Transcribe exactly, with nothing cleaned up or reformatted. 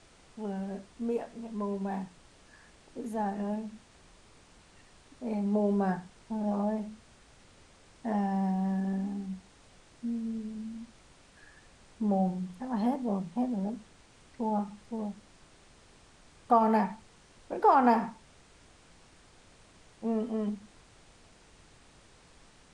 vừa miệng lại mù mà. Ôi giời ơi, để mù mà rồi. À, mồm chắc là hết rồi, hết rồi đấy. Thua, thua. Còn à? Vẫn còn à? Ừ, ừ.